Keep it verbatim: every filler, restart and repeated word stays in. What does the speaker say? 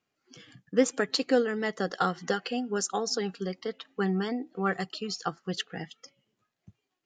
This particular method of ducking was also inflicted when men were accused of witchcraft.